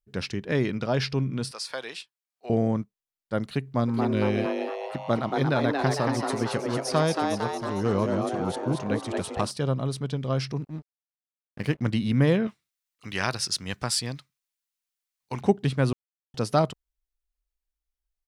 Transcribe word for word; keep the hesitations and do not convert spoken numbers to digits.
Da steht, ey, in drei Stunden ist das fertig. Und dann kriegt man eine, gibt man am Ende an der Kasse an, so zu welcher Uhrzeit. Und dann sagt man so, ja, ja, ja, alles gut. Und denkt sich, das passt ja dann alles mit den drei Stunden. Dann kriegt man die E-Mail. Und ja, das ist mir passiert. Und guckt nicht mehr so auf das Datum.